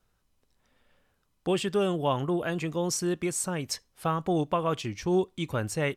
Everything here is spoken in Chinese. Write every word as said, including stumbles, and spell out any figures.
波士顿网络安全公司 BitSight 发布报告指出，一款在